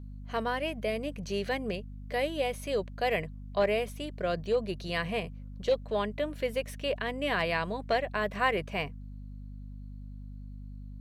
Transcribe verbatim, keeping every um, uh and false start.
हमारे दैनिक जीवन में कई ऐसे उपकरण और ऐसी प्रौद्योगिकियां हैं जो क्वांटम फिजिक्स के अन्य आयामों पर आधारित हैं।